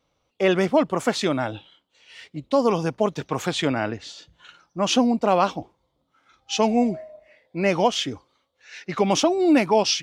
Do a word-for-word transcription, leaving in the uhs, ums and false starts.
El béisbol profesional y todos los deportes profesionales no son un trabajo, son un negocio. Y como son un negocio,